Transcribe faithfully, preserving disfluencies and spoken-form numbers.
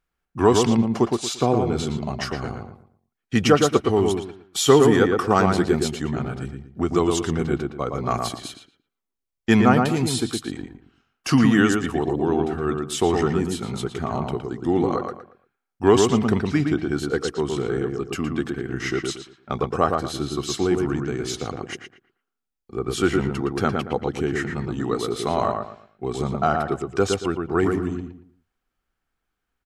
Grossman put Stalinism on trial. He juxtaposed Soviet crimes against humanity with those committed by the Nazis. In nineteen sixty, two years before the world heard Solzhenitsyn's account of the Gulag, Grossman completed his expose of the two dictatorships and the practices of slavery they established. The decision to attempt publication in the U S S R was an act of desperate bravery